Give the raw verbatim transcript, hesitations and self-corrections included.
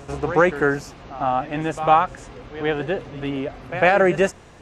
The breakers uh, in this box. We have the, the battery dis